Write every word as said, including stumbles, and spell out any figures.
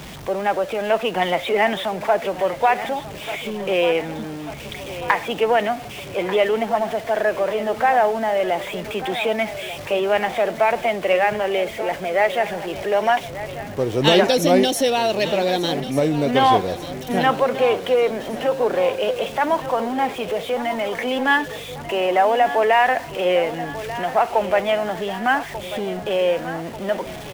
por una cuestión lógica, en la ciudad no son cuatro por cuatro, eh, así que bueno, el día lunes vamos a estar recorriendo cada una de las instituciones que iban a ser parte, entregándoles las medallas, los diplomas. Por eso, no hay, entonces no, hay, no se va a reprogramar. No hay una tercera. No, no porque, ¿qué, ¿qué ocurre? Eh, estamos con una situación en el clima que la ola polar eh, nos va a acompañar unos días más. Sí. Eh, no,